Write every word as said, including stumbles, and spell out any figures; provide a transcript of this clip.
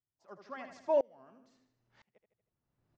or transformed